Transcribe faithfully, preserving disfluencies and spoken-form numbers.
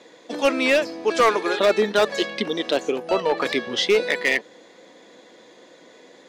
উপকরণ নিয়ে পরিচালনা করে সারাদিন রাত একটি মিনি ট্রাকের উপর নৌকাটি বসিয়ে একা এক